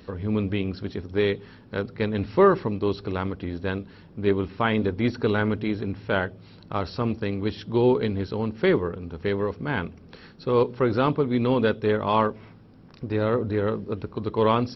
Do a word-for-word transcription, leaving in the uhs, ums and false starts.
or human beings, which if they uh, can infer from those calamities, then they will find that these calamities in fact are something which go in his own favor, in the favor of man. So for example, we know that there are, there are, there are the, the Quran